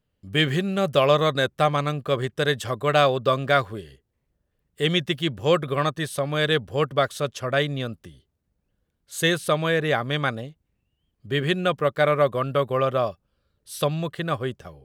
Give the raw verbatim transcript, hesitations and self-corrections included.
ବିଭିନ୍ନ ଦଳର ନେତାମାନଙ୍କ ଭିତରେ ଝଗଡ଼ା ଓ ଦଙ୍ଗା ହୁଏ, ଏମିତିକି ଭୋଟ ଗଣତି ସମୟରେ ଭୋଟ ବାକ୍ସ ଛଡ଼ାଇ ନିଅନ୍ତି । ସେ ସମୟରେ ଆମେମାନେ ବିଭିନ୍ନ ପ୍ରକାରର ଗଣ୍ଡଗୋଳର ସମ୍ମୁଖୀନ ହୋଇଥାଉ ।